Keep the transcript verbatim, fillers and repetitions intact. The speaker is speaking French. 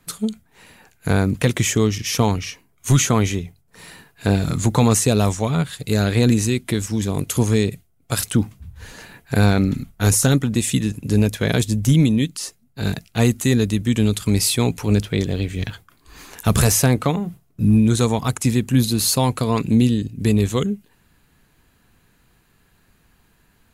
euh, quelque chose change. Vous changez. Euh, vous commencez à la voir et à réaliser que vous en trouvez partout. Euh, un simple défi de, de nettoyage de dix minutes euh, a été le début de notre mission pour nettoyer les rivières. Après cinq ans, nous avons activé plus de cent quarante mille bénévoles